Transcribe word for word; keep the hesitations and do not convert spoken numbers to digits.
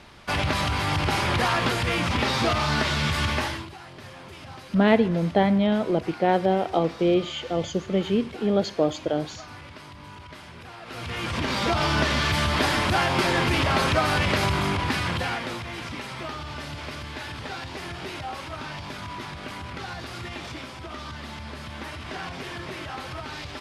Mar i muntanya, la picada, el peix, el sofregit i les postres.